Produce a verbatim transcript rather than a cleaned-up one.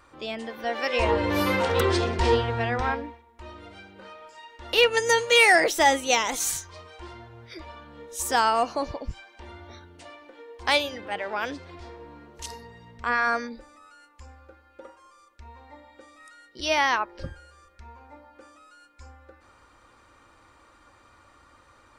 the end of their videos. Do you need a better one? Even the mirror says yes. So I need a better one. Um Yeah.